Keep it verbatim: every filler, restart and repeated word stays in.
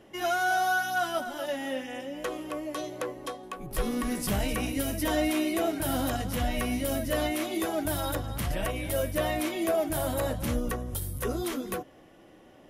दूर जाइयो जाइयो ना जाइयो जाइयो ना जाइयो जाइयो ना दूर